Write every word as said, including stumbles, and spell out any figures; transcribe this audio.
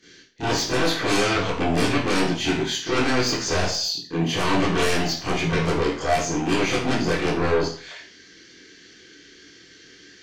He has spent his career helping major brands achieve extraordinary success in challenger brands, punch above the weight class in leadership and executive roles,